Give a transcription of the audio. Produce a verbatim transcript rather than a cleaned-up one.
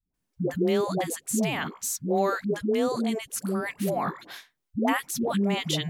The bill as it stands, or the bill in its current form. That's what Manchin